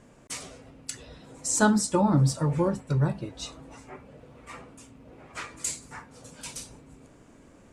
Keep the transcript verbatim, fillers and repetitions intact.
Some storms are worth the wreckage.